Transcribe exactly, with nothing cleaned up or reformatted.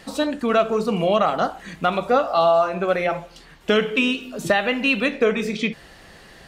CUDA course more ആണ് നമുക്ക് എന്താ പറയാ thirty seventy with thirty sixty